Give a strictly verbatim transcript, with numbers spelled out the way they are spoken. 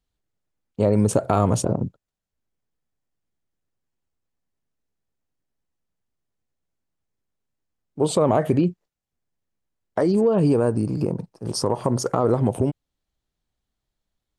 يعني مسقعة مثلا. بص انا معاك في دي. ايوه هي بقى دي الجامد الصراحه، مسقعه باللحمه مفرومه.